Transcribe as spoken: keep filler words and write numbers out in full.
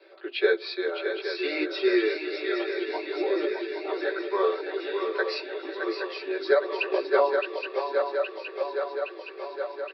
включает все эти такси. Такси нельзя,